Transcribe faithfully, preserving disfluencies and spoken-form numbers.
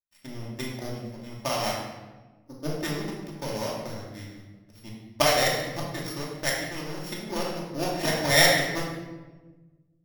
que não tem como como falar. O conteúdo que tu coloca, Vitor, assim, parece uma pessoa que está aqui pelo menos cinco anos no corpo, já conhece,